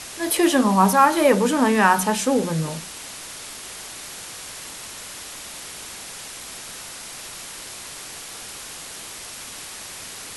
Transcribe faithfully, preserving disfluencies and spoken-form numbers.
那确实很划算，而且也不是很远啊，才十五分钟。